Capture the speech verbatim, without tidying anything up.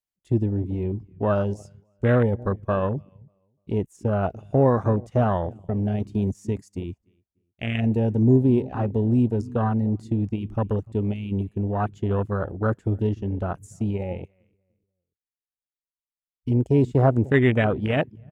to the review was very apropos. It's uh, Horror Hotel from nineteen sixty. And uh, the movie, I believe, has gone into the public domain. You can watch it over at retrovision dot c a. In case you haven't figured it out yet,